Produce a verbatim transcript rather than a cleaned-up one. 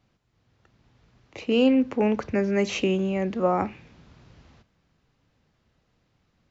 фильм пункт назначения два